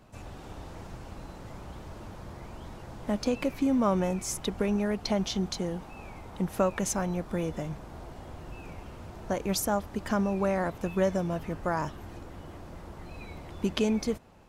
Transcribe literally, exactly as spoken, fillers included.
Now take a few moments to bring your attention to and focus on your breathing. Let yourself become aware of the rhythm of your breath. Begin to